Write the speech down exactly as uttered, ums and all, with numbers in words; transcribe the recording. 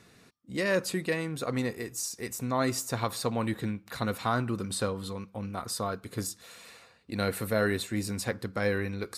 Yeah, two games. I mean, it's it's nice to have someone who can kind of handle themselves on, on that side because, you know, for various reasons, Hector Bellerin looks